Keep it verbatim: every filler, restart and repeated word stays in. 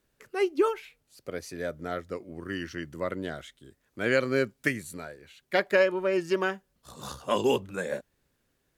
найдешь? Спросили однажды у рыжей дворняжки. Наверное, ты знаешь, какая бывает зима? Холодная.